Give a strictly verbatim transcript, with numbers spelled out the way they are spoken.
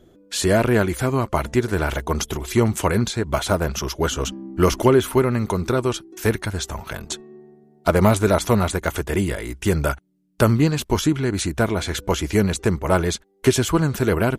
se ha realizado a partir de la reconstrucción forense basada en sus huesos, los cuales fueron encontrados cerca de Stonehenge. Además de las zonas de cafetería y tienda, también es posible visitar las exposiciones temporales que se suelen celebrar